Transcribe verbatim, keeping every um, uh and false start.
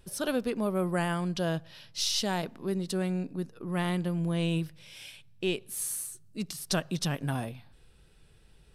It's sort of a bit more of a rounder shape. When you're doing with random weave, it's you just don't, you don't know.